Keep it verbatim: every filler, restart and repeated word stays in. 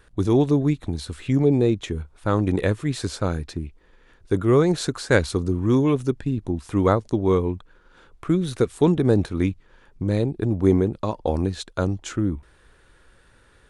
With all the weakness of human nature found in every society, the growing success of the rule of the people throughout the world proves that fundamentally men and women are honest and true.